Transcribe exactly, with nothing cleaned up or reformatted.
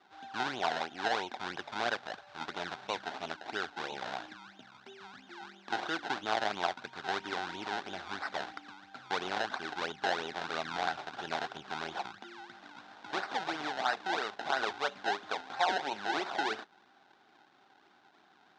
Meanwhile, Yale turned to Connecticut and began to focus on a cure for A L S. The search was not unlike the proverbial needle in a haystack, for the answers lay buried under a mass of genetic information. This will give you an idea of kind of what the, the problem with